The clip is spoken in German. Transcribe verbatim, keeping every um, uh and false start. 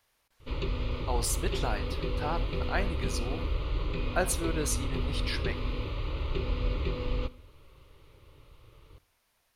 Aus Mitleid taten einige so, als würde es ihnen nicht schmecken.